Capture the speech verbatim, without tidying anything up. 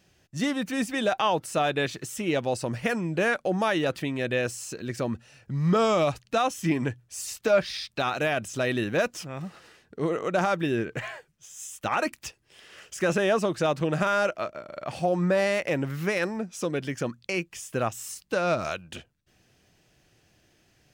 Givetvis ville outsiders se vad som hände och Maja tvingades liksom möta sin största rädsla i livet. Uh-huh. Och, och det här blir starkt. Ska sägas också att hon här uh, har med en vän som ett liksom extra stöd.